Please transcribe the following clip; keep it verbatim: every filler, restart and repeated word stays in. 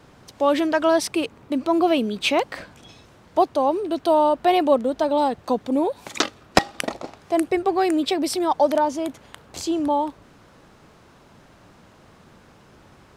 Položím takhle hezky pingpongový míček. Potom do toho pennyboardu takhle kopnu. Ten pingpongový míček by si měl odrazit přímo